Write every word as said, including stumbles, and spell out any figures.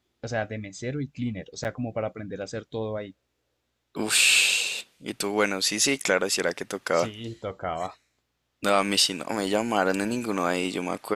O sea, de mesero y cleaner, o sea, como para aprender a hacer todo ahí. Uff. Y tú, bueno, sí, sí, claro, si era que tocaba. Sí, tocaba. No, a mí sí no me llamaron en ninguno de ahí, yo me acuerdo.